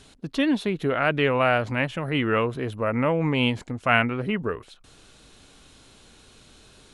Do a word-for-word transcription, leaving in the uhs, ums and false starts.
The tendency to idealize national heroes is by no means confined to the Hebrews.